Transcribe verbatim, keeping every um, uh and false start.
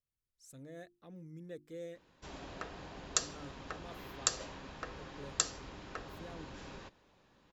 Sange am mineke na ama fa opo siang